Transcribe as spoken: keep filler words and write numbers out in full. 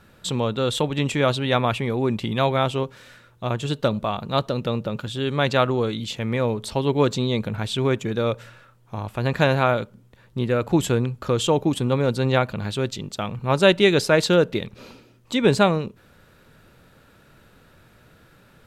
什么的收不进去啊，是不是亚马逊有问题？然后我跟他说，呃，就是等吧，然后等等等。可是卖家如果以前没有操作过的经验，可能还是会觉得啊，反正看着他你的库存可售库存都没有增加，可能还是会紧张。然后在第二个塞车的点，基本上